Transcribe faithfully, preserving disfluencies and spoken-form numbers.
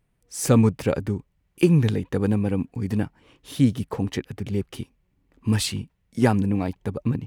ꯁꯃꯨꯗ꯭ꯔ ꯑꯗꯨ ꯏꯪꯅ ꯂꯩꯇꯕꯅ ꯃꯔꯝ ꯑꯣꯏꯗꯨꯅ ꯍꯤꯒꯤ ꯈꯣꯡꯆꯠ ꯑꯗꯨ ꯂꯦꯞꯈꯤ꯫ ꯃꯁꯤ ꯌꯥꯝꯅ ꯅꯨꯡꯉꯥꯏꯇꯕ ꯑꯃꯅꯤ꯫